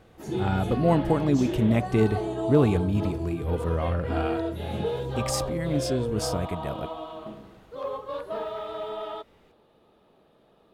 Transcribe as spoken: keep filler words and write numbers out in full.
Uh, but more importantly, we connected really immediately over our uh, experiences with psychedelic